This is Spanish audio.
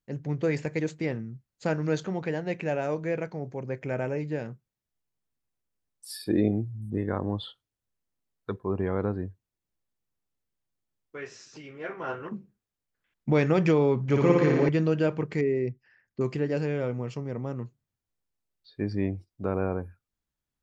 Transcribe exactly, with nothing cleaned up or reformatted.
el punto de vista que ellos tienen. O sea, no, no es como que hayan declarado guerra como por declararla y ya. Sí, digamos, se podría ver así. Pues sí, mi hermano. Bueno, yo, yo creo que voy yendo ya porque tengo que ir allá a hacer el almuerzo, mi hermano. Sí, sí, dale, dale.